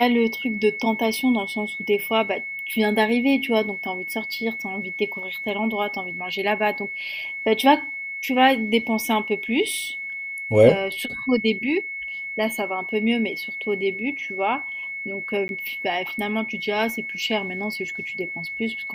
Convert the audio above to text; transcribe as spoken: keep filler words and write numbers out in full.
y a le truc de tentation dans le sens où des fois, bah, tu viens d'arriver, tu vois, donc tu as envie de sortir, tu as envie de découvrir tel endroit, tu as envie de manger là-bas. Donc, bah, tu vas, tu vas dépenser un peu plus, Ouais. euh, surtout au début. Là, ça va un peu mieux, mais surtout au début, tu vois. Donc, euh, bah, finalement, tu te dis, ah, c'est plus cher, mais non, c'est juste que tu dépenses plus, parce